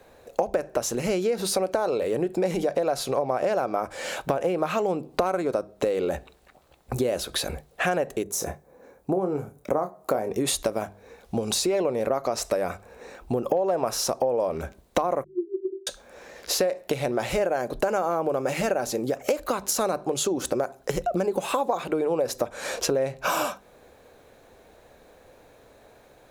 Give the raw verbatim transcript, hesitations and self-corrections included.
opettaa sille, hei Jeesus sanoi tälleen ja nyt mene ja elä sun omaa elämää, vaan ei, mä haluan tarjota teille Jeesuksen, hänet itse, mun rakkain ystävä, mun sieluni rakastaja, mun olemassaolon tarkoitus, se kehen mä herään, kun tänä aamuna mä heräsin ja ekat sanat mun suusta, mä, mä niinku havahduin unesta, silleen,